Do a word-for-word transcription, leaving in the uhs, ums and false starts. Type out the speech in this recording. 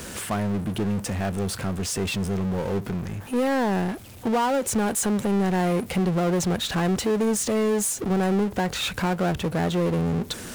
finally beginning to have those conversations a little more openly. Yeah. While it's not something that I can devote as much time to these days, when I moved back to Chicago after graduating,